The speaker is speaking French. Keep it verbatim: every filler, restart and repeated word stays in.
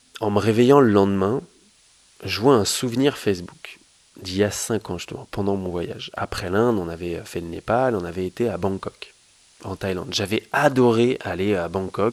En me réveillant le lendemain, je vois un souvenir Facebook d'il y a cinq ans justement, pendant mon voyage. Après l'Inde, on avait fait le Népal, on avait été à Bangkok, en Thaïlande. J'avais adoré aller à Bangkok.